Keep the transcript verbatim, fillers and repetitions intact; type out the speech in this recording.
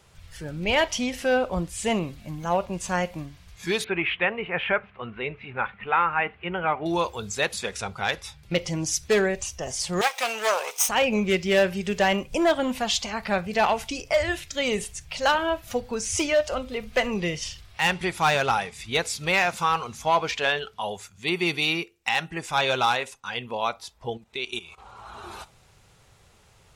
Für mehr Tiefe und Sinn in lauten Zeiten. Fühlst du dich ständig erschöpft und sehnst dich nach Klarheit, innerer Ruhe und Selbstwirksamkeit? Mit dem Spirit des Rock'n'Roll zeigen wir dir, wie du deinen inneren Verstärker wieder auf die Elf drehst. Klar, fokussiert und lebendig. Amplify Your Life. Jetzt mehr erfahren und vorbestellen auf w w w punkt amplify your life ein wort punkt de.